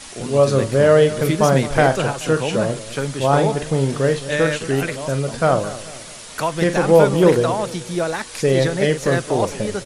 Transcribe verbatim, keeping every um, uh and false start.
It was a very confined patch of churchyard lying between Great Church Street and the Tower, capable of yielding, say, an apron full of hay.